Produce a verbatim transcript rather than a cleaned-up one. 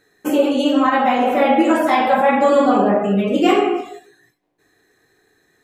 इसके लिए ये हमारा बेली फैट भी और साइड का फैट दोनों कम करती है, ठीक है।